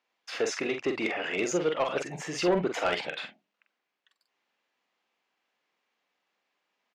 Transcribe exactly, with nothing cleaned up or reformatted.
Festgelegte Diärese wird auch als Inzision bezeichnet.